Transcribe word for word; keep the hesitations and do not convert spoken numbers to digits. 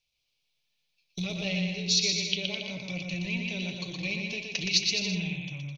La band si è dichiarata appartenente alla corrente Christian metal.